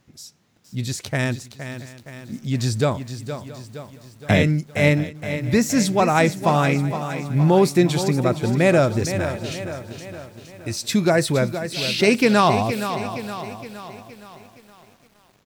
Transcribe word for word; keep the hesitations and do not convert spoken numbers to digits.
You just can't. You just don't. You just don't. And and and this is what I find most interesting about the meta of this match. It's two guys who have shaken off